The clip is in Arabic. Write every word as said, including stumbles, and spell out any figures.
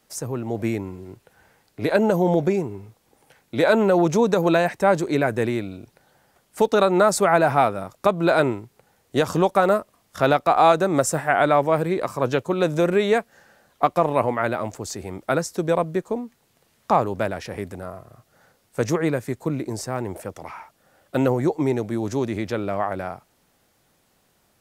نفسه المبين، لأنه مبين، لأن وجوده لا يحتاج إلى دليل. فطر الناس على هذا قبل أن يخلقنا. خلق آدم، مسح على ظهره، أخرج كل الذرية، أقرهم على أنفسهم: ألست بربكم؟ قالوا بلى شهدنا. فجعل في كل إنسان فطرة أنه يؤمن بوجوده جل وعلا.